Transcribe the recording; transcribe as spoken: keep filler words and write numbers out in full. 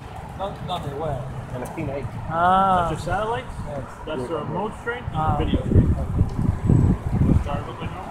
None, none they wear. And a P eight. Ah. That's your satellites? Yes. That's the remote screen? Ah. Video screen. Okay.